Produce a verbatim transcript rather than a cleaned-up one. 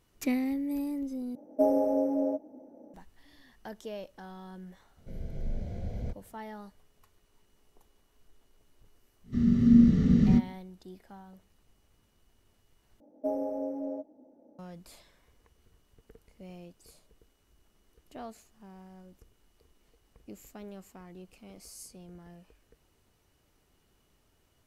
Okay, um, profile and decog. God. Create draw file. You find your file. You can see my